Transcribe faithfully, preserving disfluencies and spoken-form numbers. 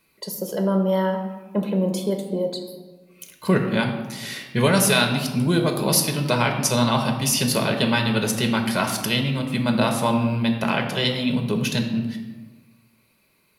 dass das immer mehr implementiert wird. Cool, ja. Wir wollen uns ja nicht nur über CrossFit unterhalten, sondern auch ein bisschen so allgemein über das Thema Krafttraining und wie man da von Mentaltraining unter Umständen